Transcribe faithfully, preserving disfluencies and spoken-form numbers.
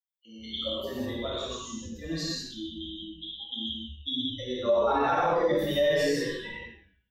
eh, y conoce muy bien cuáles son sus intenciones y, y, y, y eh, lo, al árbol que me fía es